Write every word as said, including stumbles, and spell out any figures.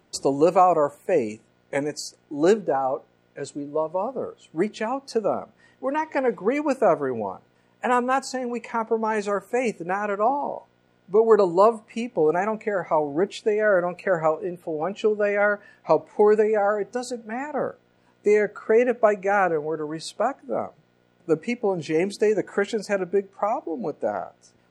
to live out our faith, and it's lived out as we love others. Reach out to them. We're not going to agree with everyone. And I'm not saying we compromise our faith, not at all. But we're to love people, and I don't care how rich they are, I don't care how influential they are, how poor they are, it doesn't matter. They are created by God, and we're to respect them. The people in James' day, the Christians, had a big problem with that.